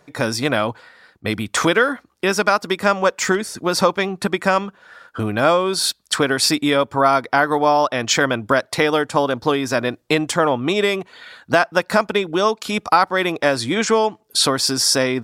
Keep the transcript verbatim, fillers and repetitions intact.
Because, you know, maybe Twitter is about to become what Truth was hoping to become. Who knows? Twitter C E O Parag Agrawal and Chairman Bret Taylor told employees at an internal meeting that the company will keep operating as usual. Sources say